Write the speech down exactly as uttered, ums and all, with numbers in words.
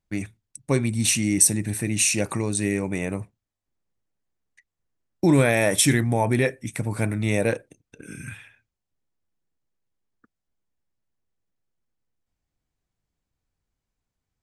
Qui. Poi mi dici se li preferisci a close o meno. Uno è Ciro Immobile, il capocannoniere. Eh,